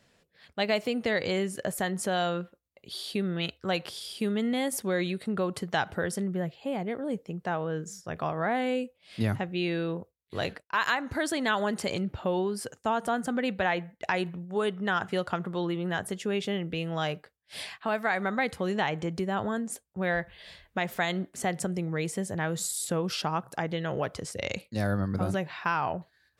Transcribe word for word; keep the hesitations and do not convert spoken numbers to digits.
Like, I think there is a sense of human, like humanness where you can go to that person and be like, hey, I didn't really think that was like, all right. Yeah. Have you like, I, I'm personally not one to impose thoughts on somebody, but I, I would not feel comfortable leaving that situation and being like, however, I remember I told you that I did do that once where my friend said something racist and I was so shocked. I didn't know what to say. Yeah, I remember that. I was like, how?